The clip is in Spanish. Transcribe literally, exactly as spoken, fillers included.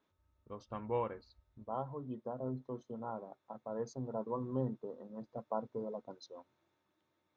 Los tambores, bajo y guitarra distorsionada aparecen gradualmente en esta parte de la canción.